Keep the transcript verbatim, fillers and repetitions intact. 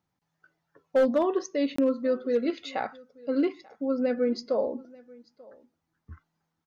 Although the station was built with a lift shaft, a lift was never installed.